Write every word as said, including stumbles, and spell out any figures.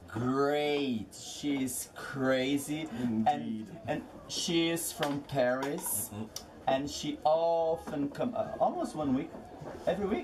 great. She is crazy. Indeed. And, and she is from Paris. Mm-hmm. And she often come, uh, almost one week, every week.